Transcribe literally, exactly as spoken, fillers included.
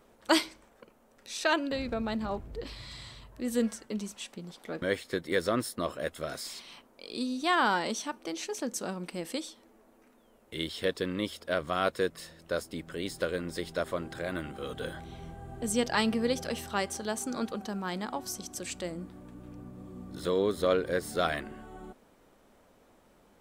Schande über mein Haupt. Wir sind in diesem Spiel nicht gläubig. Möchtet ihr sonst noch etwas? Ja, ich habe den Schlüssel zu eurem Käfig. Ich hätte nicht erwartet, dass die Priesterin sich davon trennen würde. Sie hat eingewilligt, euch freizulassen und unter meine Aufsicht zu stellen. So soll es sein.